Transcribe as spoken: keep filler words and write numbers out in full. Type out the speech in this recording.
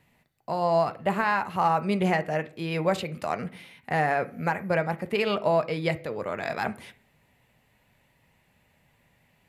Och det här har myndigheter i Washington eh, börjat märka till och är jätteoroade över.